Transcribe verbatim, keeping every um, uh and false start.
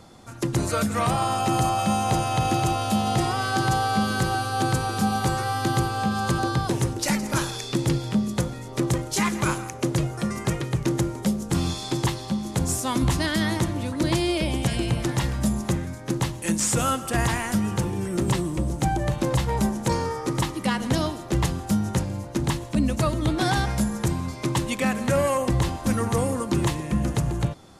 Sometimes you win, and sometimes you lose. You gotta know when to roll 'em up. You gotta know when to roll 'em in.